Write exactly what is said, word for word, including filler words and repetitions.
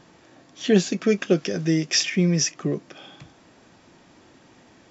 Here's a quick look at the extremist group.